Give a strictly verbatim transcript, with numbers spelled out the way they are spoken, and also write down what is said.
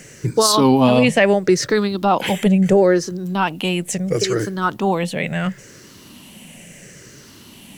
Well, so, uh, at least I won't be screaming about opening doors and not gates and gates right. and not doors right now.